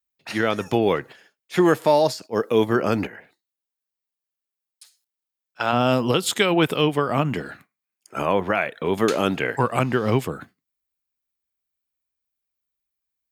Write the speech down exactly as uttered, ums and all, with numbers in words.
You're on the board. True or false, or over under? Uh, let's go with over under. All right, over under. Or under over.